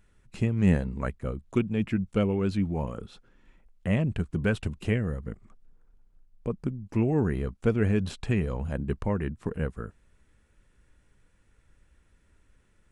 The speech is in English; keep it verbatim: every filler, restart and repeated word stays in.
him in like a good-natured fellow as he was, and took the best of care of him. But the glory of Featherhead's tale had departed forever.